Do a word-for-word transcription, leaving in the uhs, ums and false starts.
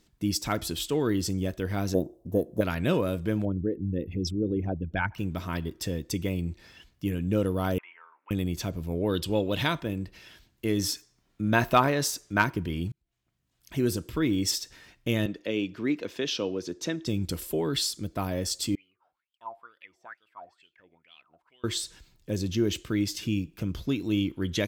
these types of stories, and yet there hasn't, that, that I know of, been one written that has really had the backing behind it to to gain, you know, notoriety or win any type of awards. Well, what happened is Matthias Maccabee, he was a priest, and a Greek official was attempting to force Matthias to offer a sacrifice to a pagan god. And of course, as a Jewish priest, he completely rejected